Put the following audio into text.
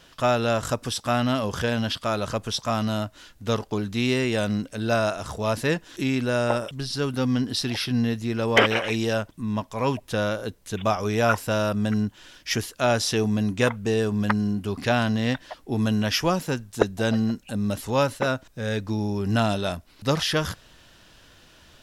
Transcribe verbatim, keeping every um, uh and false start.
قال خبسقانا أو خانش قال خبسقانا درق الدية يعني لا أخواثه إلى بالزودة من إسريشن دي لوايا أي مقروتة اتباعياثة من شثآسة ومن قبة ومن دكانة ومن نشواثة دن مثواثة قو نالا درشخ